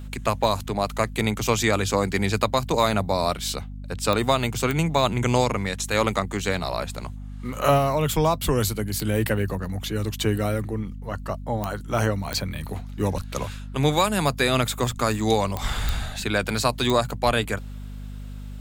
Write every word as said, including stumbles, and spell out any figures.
kaikki tapahtumat, kaikki niin kuin sosialisointi, niin se tapahtui aina baarissa. Että se oli vaan niin kuin, se oli niin vaan niin kuin normi, että sitä ei ollenkaan kyseenalaistanut. Äh, oliko sun lapsuudessa jotakin sille ikäviä kokemuksia? Joutuiko tsiigaa jonkun vaikka oma, lähiomaisen niin kuin juopottelun? No mun vanhemmat ei onneksi koskaan juonut. Silleen, että ne saattoi juo ehkä pari kertaa